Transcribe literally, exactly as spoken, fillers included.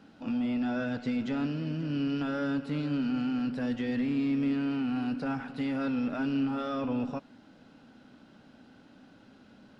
مؤمنات جنات تجري من تحتها الأنهار